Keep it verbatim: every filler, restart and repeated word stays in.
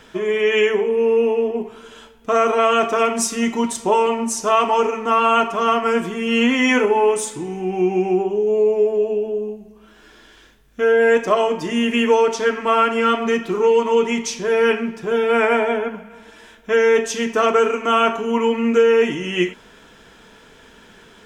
Deo, paratam sicut sponsa mornatam viro suo, et audivi vocem maniam de trono dicentem, ecce tabernaculum Dei,